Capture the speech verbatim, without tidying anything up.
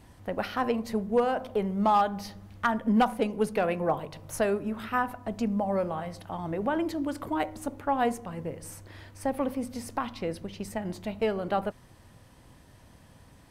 They were having to work in mud and nothing was going right. So you have a demoralised army. Wellington was quite surprised by this. Several of his dispatches, which he sends to Hill and other